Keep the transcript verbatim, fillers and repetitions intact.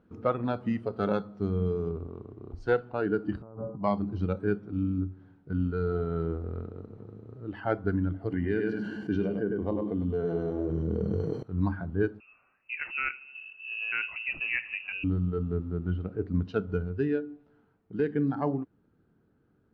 اضطرنا في فترات سابقة إلى اتخاذ بعض الإجراءات الحادة من الحريات، إجراءات غلق المحلات، الإجراءات المتشدة هذه، لكن نعول